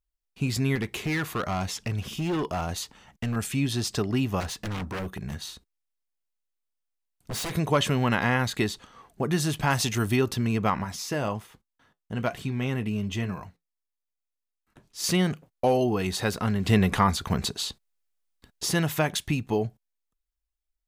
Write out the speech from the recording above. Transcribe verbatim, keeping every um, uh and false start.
He's near to care for us and heal us and refuses to leave us in our brokenness. The second question we want to ask is, what does this passage reveal to me about myself and about humanity in general? Sin always has unintended consequences. Sin affects people